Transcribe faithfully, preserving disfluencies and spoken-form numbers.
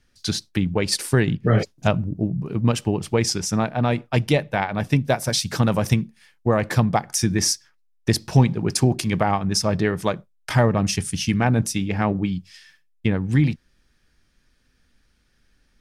just be waste free, right? Um, much more wasteless. And I and I I get that, and I think that's actually kind of I think where I come back to this this point that we're talking about, and this idea of like paradigm shift for humanity, how we, you know, really